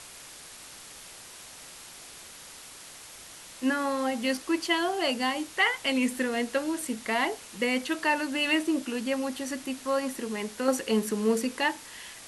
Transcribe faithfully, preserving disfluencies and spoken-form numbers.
No, yo he escuchado de gaita, el instrumento musical. De hecho, Carlos Vives incluye mucho ese tipo de instrumentos en su música,